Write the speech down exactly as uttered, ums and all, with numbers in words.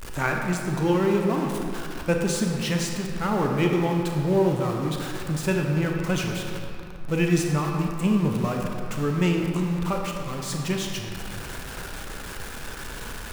That is the glory of love, that the suggestive power may belong to moral values instead of mere pleasures, but it is not the aim of life to remain untouched by suggestion.